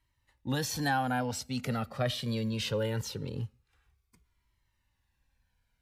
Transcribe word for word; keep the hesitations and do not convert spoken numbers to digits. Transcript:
Listen now, and I will speak, and I'll question you, and you shall answer me.